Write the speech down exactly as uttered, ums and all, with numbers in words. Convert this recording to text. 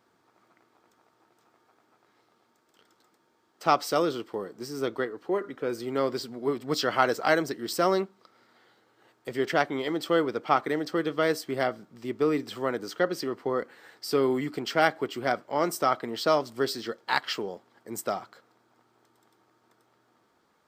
Top sellers report. This is a great report because you know this is what's your hottest items that you're selling. If you're tracking your inventory with a pocket inventory device, we have the ability to run a discrepancy report so you can track what you have on stock on your shelves versus your actual in stock.